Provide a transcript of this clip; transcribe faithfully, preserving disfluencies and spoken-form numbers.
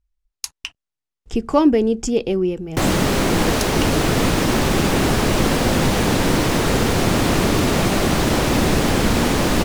Kikombe nitie e wiye mesa.